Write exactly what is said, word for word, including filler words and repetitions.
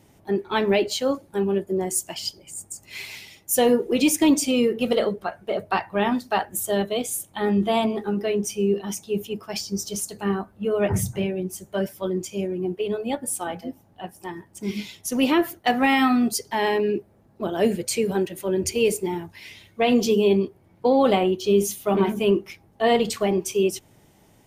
And I'm Rachel, I'm one of the nurse specialists. So we're just going to give a little bit of background about the service, and then I'm going to ask you a few questions just about your experience of both volunteering and being on the other side of, of that. Mm-hmm. So we have around, um, well, over two hundred volunteers now, ranging in all ages from, mm-hmm. I think, early twenties